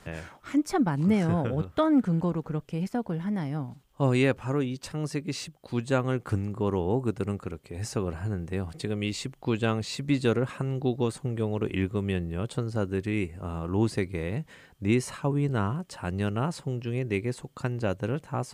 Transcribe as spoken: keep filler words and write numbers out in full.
네. 한참 많네요. 어떤 근거로 그렇게 해석을 하나요? 어, 예, 바로 이 창세기 십구 장을 근거로 그들은 그렇게 해석을 하는데요. 지금 이 십구 장 십이 절을 한국어 성경으로 읽으면요, 천사들이 어, 롯에게 네 사위나 자녀나 성중에 내게 속한 자들을 다